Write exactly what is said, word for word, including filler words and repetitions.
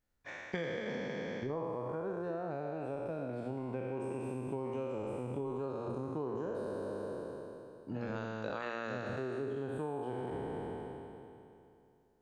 Yok bakarız ya. Zaten biz bunun depozitosunu koyacağız, koyacağız, koyacağız. Evet, aynen.